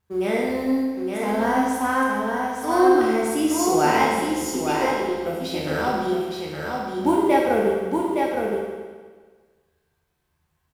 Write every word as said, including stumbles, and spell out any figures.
dengan salah satu mahasiswa siswa profesional di Bunda Produk Bunda Produk